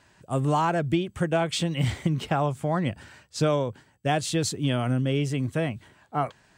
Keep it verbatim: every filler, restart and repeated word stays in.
a lot of beet production in California. So that's just, you know, an amazing thing. Uh,